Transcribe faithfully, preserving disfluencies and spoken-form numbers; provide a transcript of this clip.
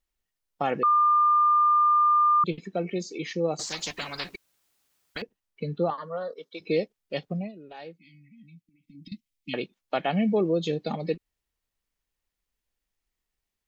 পারবে। Difficulties issue আছে যেটা আমাদের, কিন্তু আমরা এটিকে এখনই লাইভ পারি। বাট আমি বলবো যেহেতু আমাদের